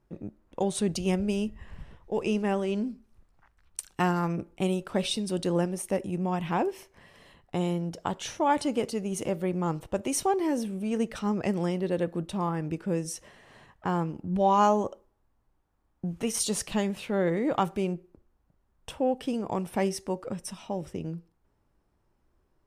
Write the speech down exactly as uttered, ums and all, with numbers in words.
also D M me or email in um, any questions or dilemmas that you might have. And I try to get to these every month, but this one has really come and landed at a good time because um, while this just came through, I've been talking on Facebook. It's a whole thing.